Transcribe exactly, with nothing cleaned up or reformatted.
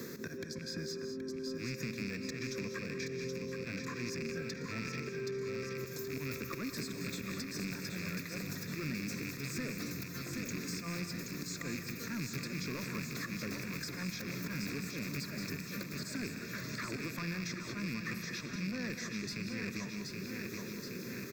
their businesses, rethinking their digital approach and appraising their technology. One of the greatest opportunities in Latin America remains in Brazil, due to its size, scope and potential offering from both an expansion and reform perspective. So, how will the financial planning profession emerge from this year of long?